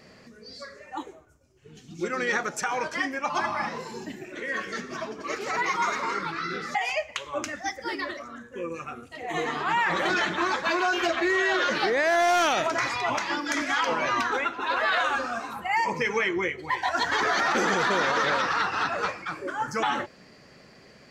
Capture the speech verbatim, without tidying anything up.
We don't even have a towel to clean it off. Yeah. Okay, wait, wait, wait.